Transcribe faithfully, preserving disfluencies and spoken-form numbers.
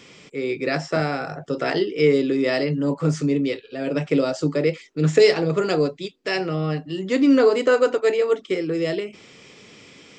eh, grasa total, eh, lo ideal es no consumir miel. La verdad es que los azúcares, no sé, a lo mejor una gotita, no, yo ni una gotita tocaría porque lo ideal es